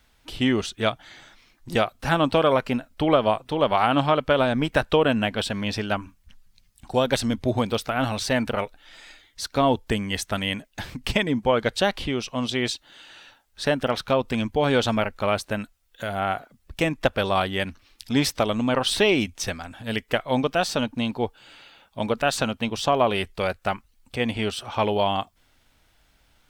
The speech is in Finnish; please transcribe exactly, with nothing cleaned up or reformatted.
Hughes. Ja, ja hän on todellakin tuleva, tuleva N H L-pelaaja, mitä todennäköisemmin, sillä kun aikaisemmin puhuin tuosta N H L Central Scoutingista, niin Kenin poika Jack Hughes on siis Central Scoutingin pohjoisamerikkalaisten ää, kenttäpelaajien listalla numero seitsemän. Eli onko tässä nyt, niinku, onko tässä nyt niinku salaliitto, että Ken Hughes haluaa